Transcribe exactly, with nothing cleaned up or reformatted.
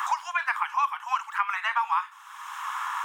คุณพูดเป็นแต่ขอโทษขอโทษคุณทำอะไรได้บ้างวะ